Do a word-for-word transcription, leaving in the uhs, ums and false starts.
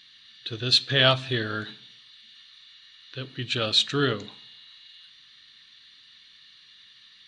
to this path here that we just drew.